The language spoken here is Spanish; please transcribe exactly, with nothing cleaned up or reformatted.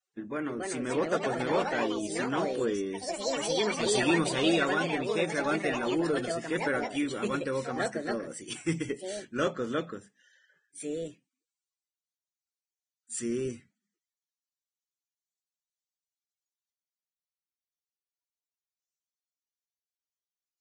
Bueno, bueno, si me vota, pues me vota, y si no, pues seguimos, pues seguimos ahí, aguante mi jefe, aguante el laburo, no sé qué, pero aquí aguante Boca más que todo, así. Locos, locos. Sí. Sí.